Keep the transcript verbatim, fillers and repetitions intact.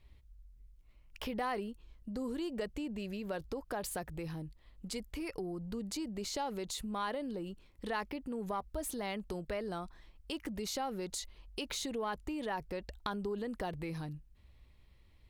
ਖਿਡਾਰੀ ਦੂਹਰੀ ਗਤੀ ਦੀ ਵੀ ਵਰਤੋਂ ਕਰ ਸਕਦੇ ਹਨ, ਜਿੱਥੇ ਉਹ ਦੂਜੀ ਦਿਸ਼ਾ ਵਿੱਚ ਮਾਰਨ ਲਈ ਰੈਕੇਟ ਨੂੰ ਵਾਪਸ ਲੈਣ ਤੋਂ ਪਹਿਲਾਂ ਇੱਕ ਦਿਸ਼ਾ ਵਿੱਚ ਇੱਕ ਸ਼ੁਰੂਆਤੀ ਰੈਕੇਟ ਅੰਦੋਲਨ ਕਰਦੇ ਹਨ।